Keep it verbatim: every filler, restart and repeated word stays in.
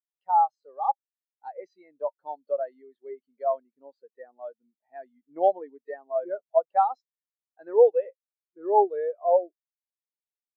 podcasts are up. Uh, sen dot com dot a u is where you can go, and you can also download them how you normally would download yep. a podcast. And they're all there. They're all there. I'll